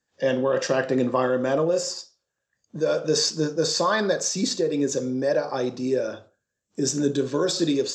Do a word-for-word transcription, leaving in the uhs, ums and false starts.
and we're attracting environmentalists. The, the, the, the sign that seasteading is a meta idea is in the diversity of